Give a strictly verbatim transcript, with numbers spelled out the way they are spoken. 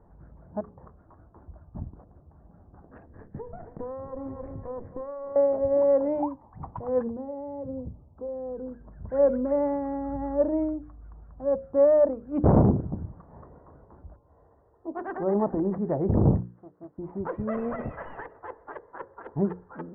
तेरी मेरी तेरी ए मेरी ए तेरी कोई मत इसी का ही